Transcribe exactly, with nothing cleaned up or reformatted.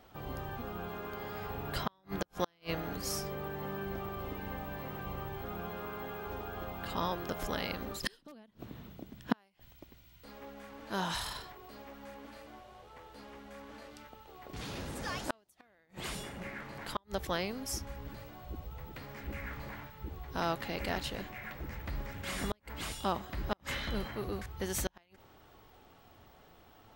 Calm the flames. Calm the flames. Oh god. Hi. Ugh. Oh, it's her. Calm the flames? Oh, okay, gotcha. I'm like, oh, oh, ooh, ooh, ooh. Is this a